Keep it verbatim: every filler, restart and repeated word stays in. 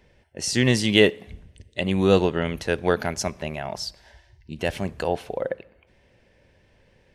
As soon as you get any wiggle room to work on something else, you definitely go for it.